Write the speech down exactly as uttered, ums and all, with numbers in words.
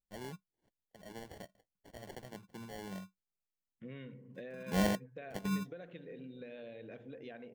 ايوه امم آه، انت بالنسبه لك ال ال الافلام يعني